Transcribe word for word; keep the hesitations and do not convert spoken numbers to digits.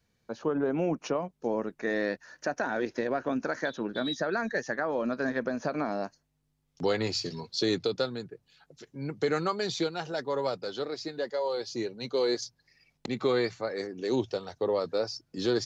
Resuelve mucho porque ya está, ¿viste? Vas con traje azul, camisa blanca y se acabó, no tenés que pensar nada. Buenísimo, sí, totalmente. Pero no mencionás la corbata. Yo recién le acabo de decir, Nico es, Nico es, eh, le gustan las corbatas, y yo le